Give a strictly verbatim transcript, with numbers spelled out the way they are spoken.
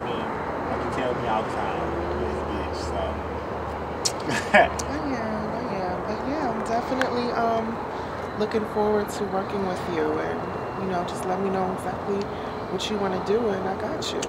I mean, like you tell me all the time, this bitch, so. I am, I am. But yeah, I'm definitely um, looking forward to working with you. And, you know, just let me know exactly what you want to do, and I got you.